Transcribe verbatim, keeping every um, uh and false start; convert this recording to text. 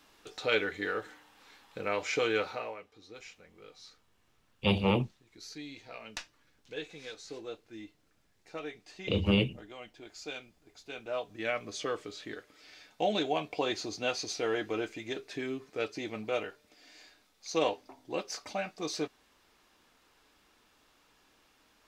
tighter here, and I'll show you how I'm positioning this. Mm-hmm. You can see how I'm making it so that the cutting teeth mm-hmm. are going to extend extend out beyond the surface here. Only one place is necessary, but if you get two, that's even better. So let's clamp this in.